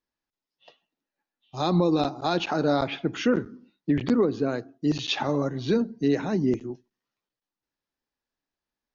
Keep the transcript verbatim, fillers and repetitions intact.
Амала, ачҳара аашәырԥшыр, ижәдыруазааит, изычҳауа рзы еиҳа еиӷьуп.